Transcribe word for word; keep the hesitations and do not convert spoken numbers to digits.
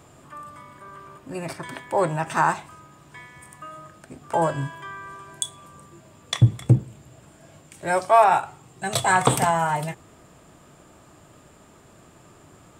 นี่นะคะพริกป่นนะคะพริกป่นแล้วก็น้ำตาลทรายนะ